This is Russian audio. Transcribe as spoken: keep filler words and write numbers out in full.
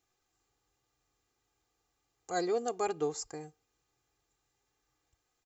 алена бардовская